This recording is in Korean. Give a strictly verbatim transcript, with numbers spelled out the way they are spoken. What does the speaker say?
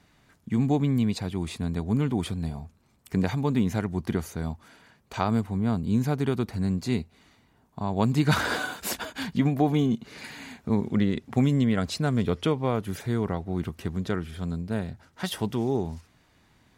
윤보민 님이 자주 오시는데 오늘도 오셨네요. 근데 한 번도 인사를 못 드렸어요. 다음에 보면 인사드려도 되는지 아, 원디가 윤보민 우리 보민님이랑 친하면 여쭤봐 주세요라고 이렇게 문자를 주셨는데 사실 저도